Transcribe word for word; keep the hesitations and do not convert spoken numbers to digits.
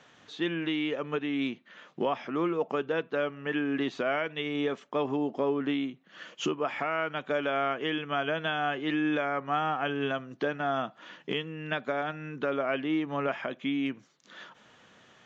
سلي أمري واحلل عقدة من لساني يفقه قولي سبحانك لا علم لنا إلا ما علمتنا إنك أنت العليم الحكيم.